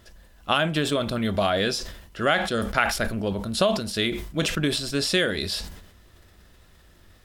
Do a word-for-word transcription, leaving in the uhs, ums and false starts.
I'm Jesús Antonio Baez, director of Pax Techum Global Consultancy, which produces this series.